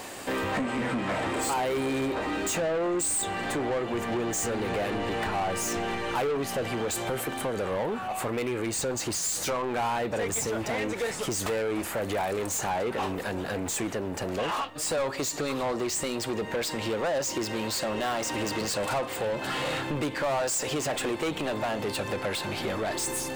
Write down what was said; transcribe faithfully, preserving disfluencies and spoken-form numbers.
I chose to work with Wilson again because I always thought he was perfect for the role. For many reasons, he's a strong guy, but at the same time, he's very fragile inside and, and, and sweet and tender. So he's doing all these things with the person he arrests. He's being so nice, he's been so helpful, because he's actually taking advantage of the person he arrests.